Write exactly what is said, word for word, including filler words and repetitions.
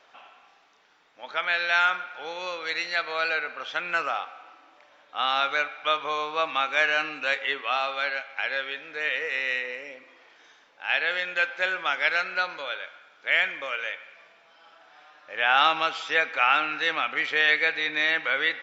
മുഖമെല്ലാം പൂവ് വിരിഞ്ഞ പോലെ ഒരു പ്രസന്നത. ആവിർബഭൂവ മകരന്ദ ഇവാവര അരവിന്ദേ, അരവിന്ദത്തിൽ മകരന്തം പോലെ, തേൻ പോലെ. രാമസ്യ കാന്തിം അഭിഷേകദിനെ ഭവിത്